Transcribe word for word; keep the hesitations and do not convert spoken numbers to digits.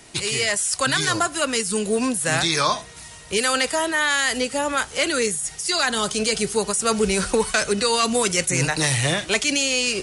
Yes, kwa namna ambavyo wamezungumza. Ndio. Inaonekana ni kama anyways sio anawakingia kifua kwa sababu ni ndio wamoja tena. Lakini